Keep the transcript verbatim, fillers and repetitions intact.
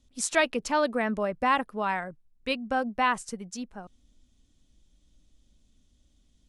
You strike a telegram boy, Badak wire, big bug bass to the depot.